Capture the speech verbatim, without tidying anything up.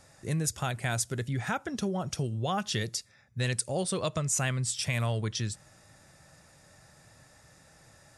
in this podcast, but if you happen to want to watch it, then it's also up on Simon's channel, which is